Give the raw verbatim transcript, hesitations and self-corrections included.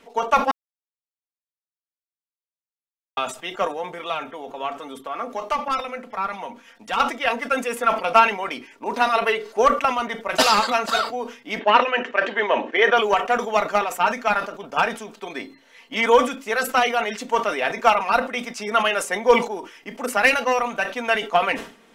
కొత్త స్పీకర్ ఓం బిర్లా అంటూ ఒక వార్తను చూస్తా ఉన్నాం. కొత్త పార్లమెంట్ ప్రారంభం జాతికి అంకితం చేసిన ప్రధాని మోడీ నూట నలభై కోట్ల మంది ప్రజల ఆకాంక్షలకు ఈ పార్లమెంట్ ప్రతిబింబం. పేదలు అట్టడుగు వర్గాల సాధికారతకు దారి చూపుతుంది. ఈ రోజు చిరస్థాయిగా నిలిచిపోతుంది. అధికార మార్పిడికి చిహ్నమైన సెంగోల్కు ఇప్పుడు సరైన గౌరవం దక్కిందని కామెంట్.